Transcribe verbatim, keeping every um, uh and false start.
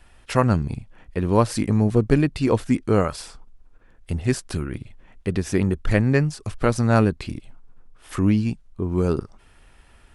Astronomy, it was the immovability of the earth. In history, it is the independence of personality, free will.